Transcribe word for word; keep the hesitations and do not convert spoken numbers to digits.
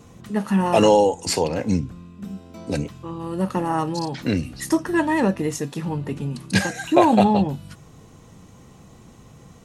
だからあのそうね、うん、何あだからもう、うん、ストックがないわけですよ基本的に。だから今日も